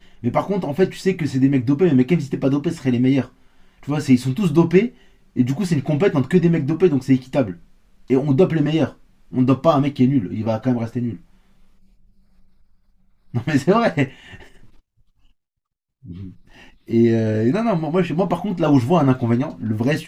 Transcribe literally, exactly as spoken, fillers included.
Mais par contre, en fait, tu sais que c'est des mecs dopés, mais même si t'es pas dopé, ce seraient les meilleurs. Tu vois, ils sont tous dopés, et du coup, c'est une compète entre que des mecs dopés, donc c'est équitable. Et on dope les meilleurs. On dope pas un mec qui est nul, il va quand même rester nul. Non, mais c'est vrai. Et, euh, et non, non, moi, moi, moi, par contre, là où je vois un inconvénient, le vrai,